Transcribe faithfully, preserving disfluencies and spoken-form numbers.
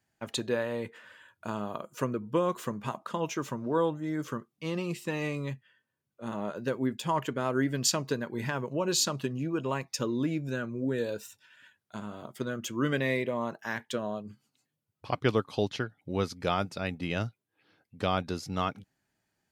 have today, uh, from the book, from pop culture, from worldview, from anything uh, that we've talked about, or even something that we haven't, what is something you would like to leave them with uh, for them to ruminate on, act on? Popular culture was God's idea. God does not